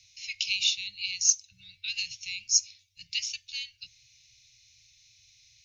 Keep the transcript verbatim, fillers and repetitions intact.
Ification is, among other things, a discipline of